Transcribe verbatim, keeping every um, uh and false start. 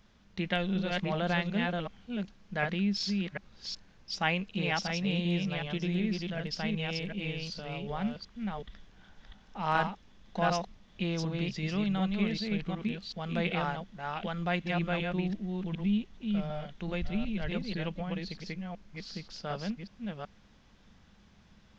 theta is a smaller angle, that is sin A. Sin A is ninety degrees, that is sin A is uh, one. Now R cos A would be zero in our case, so it would be one by R. one by three by two would be uh, two by three, that is zero point six six six seven.